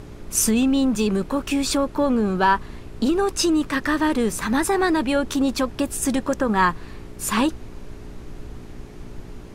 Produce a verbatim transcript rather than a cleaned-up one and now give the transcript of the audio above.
睡眠時無呼吸症候群は命に関わるさまざまな病気に直結することが最